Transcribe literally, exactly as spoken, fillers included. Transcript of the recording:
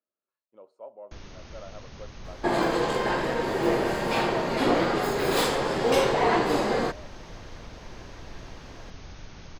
you know, salt bars. Like I said, I have a question back there.